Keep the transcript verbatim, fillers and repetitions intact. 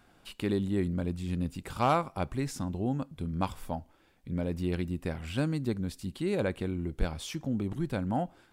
qu'elle est liée à une maladie génétique rare appelée syndrome de Marfan, une maladie héréditaire jamais diagnostiquée à laquelle le père a succombé brutalement